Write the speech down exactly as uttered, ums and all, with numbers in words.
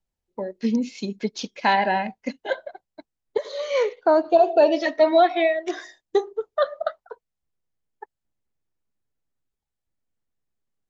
corpo em si, porque caraca, qualquer coisa já tô morrendo.